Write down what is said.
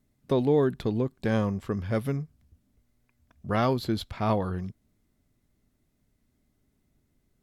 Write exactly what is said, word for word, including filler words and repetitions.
the Lord to look down from heaven, rouse his power and